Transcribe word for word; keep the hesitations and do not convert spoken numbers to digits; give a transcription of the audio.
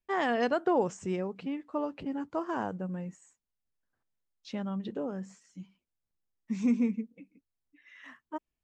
É, era doce, eu que coloquei na torrada, mas tinha nome de doce.